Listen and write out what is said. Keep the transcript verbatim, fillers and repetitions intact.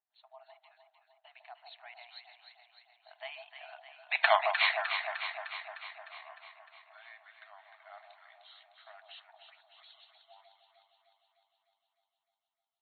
So what do they do? They become the straight A's. They uh, become